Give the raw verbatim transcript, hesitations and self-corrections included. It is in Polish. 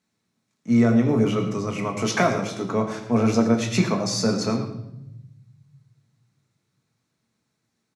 I ja nie mówię, że to znaczy, że mam przeszkadzać, tylko możesz zagrać cicho, a z sercem.